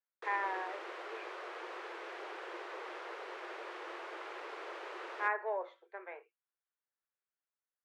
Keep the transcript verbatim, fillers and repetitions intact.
Ai, ai, gosto também.